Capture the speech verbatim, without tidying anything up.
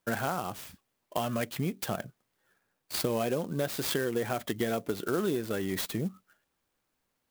and a half on my commute time. So I don't necessarily have to get up as early as I used to.